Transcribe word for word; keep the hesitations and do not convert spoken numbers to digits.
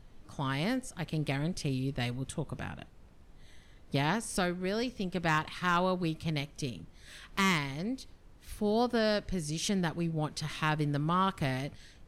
clients, I can guarantee you they will talk about it. Yeah, so really think about how are we connecting, and for the position that we want to have in the market,